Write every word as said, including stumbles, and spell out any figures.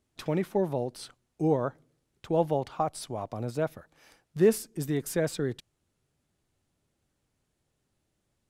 twenty-four volts or twelve volt hot swap on a Zephyr. This is the accessory